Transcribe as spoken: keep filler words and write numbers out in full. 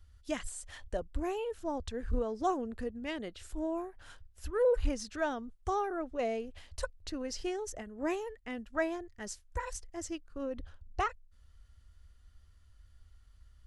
Yes, the brave Walter, who alone could manage four, threw his drum far away, took to his heels, and ran and ran as fast as he could back